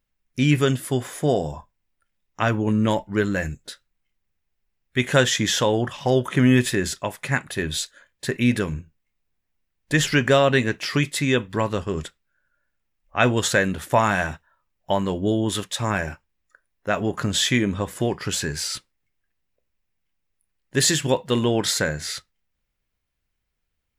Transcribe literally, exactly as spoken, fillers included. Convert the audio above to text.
Even for four, I will not relent. Because she sold whole communities of captives to Edom, disregarding a treaty of brotherhood, I will send fire on the walls of Tyre that will consume her fortresses. This is what the Lord says.